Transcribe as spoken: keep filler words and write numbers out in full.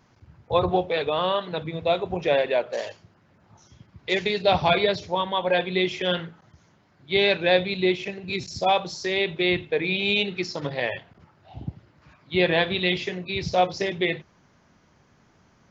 और वो पैगाम नबियों तक पहुंचाया जाता है। It is the highest form of revelation, ये रेविलेशन की सबसे बेहतरीन किस्म है, ये रेविलेशन की सबसे बेहतरीन